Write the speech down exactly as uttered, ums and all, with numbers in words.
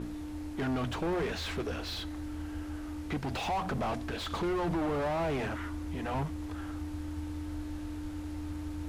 You're notorious for this. People talk about this. Clear over where I am, you know.